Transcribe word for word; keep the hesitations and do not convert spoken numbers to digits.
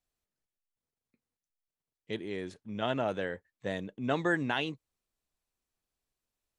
It is none other than number nine.